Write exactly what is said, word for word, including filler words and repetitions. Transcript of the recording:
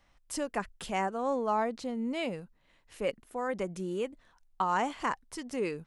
took a kettle large and new, fit for the deed I had to do.